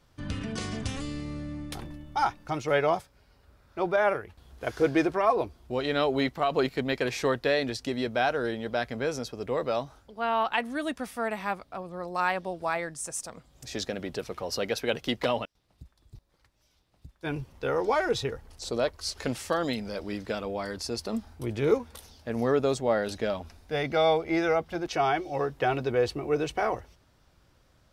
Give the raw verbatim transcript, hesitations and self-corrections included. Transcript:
Ah, comes right off. No battery. That could be the problem. Well, you know, we probably could make it a short day and just give you a battery and you're back in business with a doorbell. Well, I'd really prefer to have a reliable wired system. She's going to be difficult, so I guess we got to keep going. And there are wires here. So that's confirming that we've got a wired system. We do. And where do those wires go? They go either up to the chime or down to the basement where there's power.